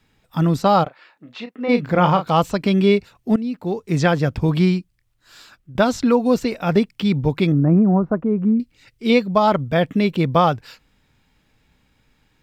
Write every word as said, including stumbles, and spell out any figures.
अनुसार जितने ग्राहक आ सकेंगे उन्हीं को इजाज़त होगी। दस लोगों से अधिक की बुकिंग नहीं हो सकेगी। एक बार बैठने के बाद